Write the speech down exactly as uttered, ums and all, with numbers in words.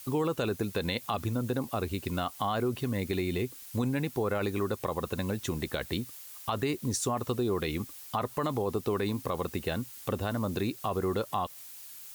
ആഗോളതലത്തിൽ തന്നെ അഭിനന്ദനം അർഹിക്കുന്ന ആരോഗ്യമേഖലയിലെ മുന്നണി പോരാളികളുടെ പ്രവർത്തനങ്ങൾ ചൂണ്ടിക്കാട്ടി അതേ നിസ്വാർത്ഥതയോടെയും അർപ്പണബോധത്തോടെയും പ്രവർത്തിക്കാൻ പ്രധാനമന്ത്രി അവരോട് ആ